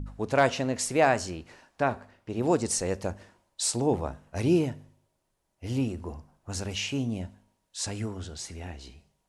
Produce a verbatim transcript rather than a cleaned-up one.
утраченных связей. Так переводится это слово «ре-лиго» – возвращение союза, связей.